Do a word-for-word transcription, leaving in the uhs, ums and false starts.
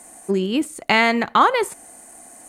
fleece. And honestly,